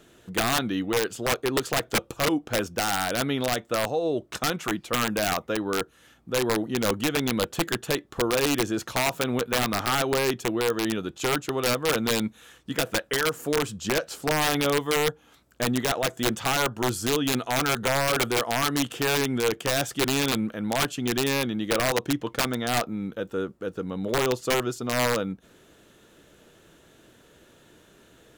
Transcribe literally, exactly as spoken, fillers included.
Gandhi, where it's like it looks like the Pope has died. I mean, like the whole country turned out. They were, they were, you know, giving him a ticker tape parade as his coffin went down the highway to wherever, you know, the church or whatever. And then you got the Air Force jets flying over, and you got like the entire Brazilian honor guard of their army carrying the casket in and, and marching it in, and you got all the people coming out and at the at the memorial service and all, and.